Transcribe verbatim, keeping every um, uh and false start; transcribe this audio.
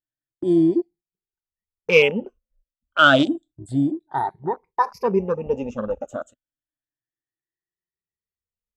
E N I G আর। মোট পাঁচটা ভিন্ন ভিন্ন জিনিস আমাদের কাছে আছে।